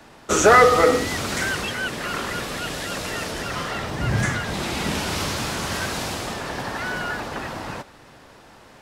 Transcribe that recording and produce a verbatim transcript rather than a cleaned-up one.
Serpent.